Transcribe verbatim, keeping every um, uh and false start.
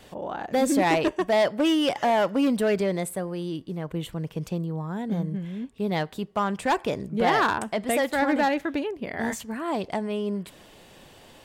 a lot. That's right. But we uh, we enjoy doing this, so we you know we just want to continue on and mm-hmm. you know keep on trucking. Yeah. But episode Thanks for twenty, everybody for being here. That's right. I mean.